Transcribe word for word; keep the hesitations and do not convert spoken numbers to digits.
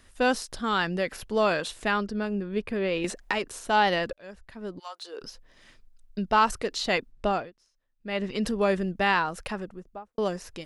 First time the explorers found among the Vickery's eight-sided earth-covered lodges and basket-shaped boats made of interwoven boughs covered with buffalo skin.